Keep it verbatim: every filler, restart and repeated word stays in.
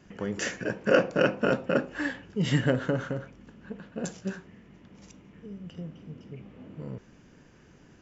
point. Yeah. Okay, okay, okay.